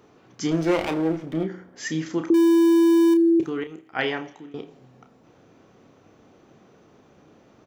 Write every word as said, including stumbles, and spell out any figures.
ginger onions beef, seafood goreng, ayam kunyit.